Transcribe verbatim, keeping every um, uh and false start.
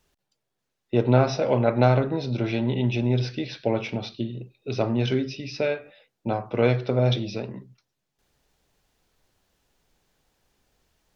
Jedná se o nadnárodní sdružení inženýrských společností zaměřující se na projektové řízení.